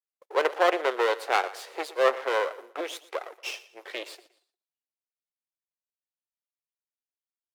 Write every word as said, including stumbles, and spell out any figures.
When a party member attacks, his or her boost gauge increases.